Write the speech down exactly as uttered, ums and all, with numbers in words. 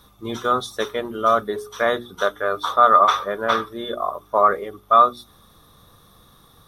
Newton's second law describes the transfer of energy for impulse.